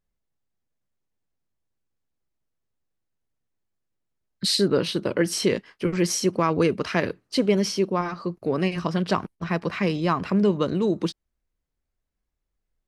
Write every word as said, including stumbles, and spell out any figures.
是的，是的，而且就是西瓜，我也不太，这边的西瓜和国内好像长得还不太一样，他们的纹路不是